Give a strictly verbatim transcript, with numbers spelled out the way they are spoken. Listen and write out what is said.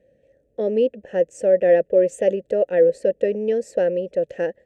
অমিত ভাটছৰ দ্বাৰা পৰিচালিত আৰু চৈতন্য স্বামী তথা